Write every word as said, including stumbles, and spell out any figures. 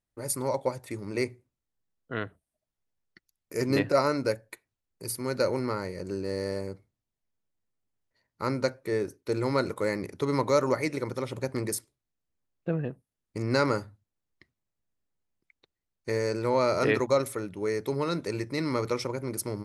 بحس ان هو اقوى واحد فيهم. ليه؟ امم. ان انت ليه؟ عندك اسمه ايه ده، قول معايا ال- عندك اللي هما اللي يعني توبي ماجواير الوحيد اللي كان بيطلع شبكات من جسمه. تمام. انما اللي هو اندرو ايه. جارفيلد وتوم هولاند الاتنين ما بيطلعوش شبكات من جسمهم.